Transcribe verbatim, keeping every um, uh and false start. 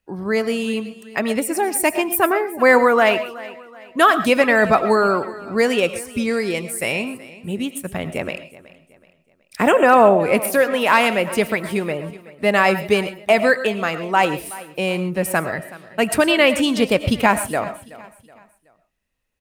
really, I mean, this is our second summer where we're like, not given her, but we're really experiencing, maybe it's the pandemic. I don't know. It's certainly, I am a different human than I've been ever in my life in the summer. Like twenty nineteen, j'étais Picasso.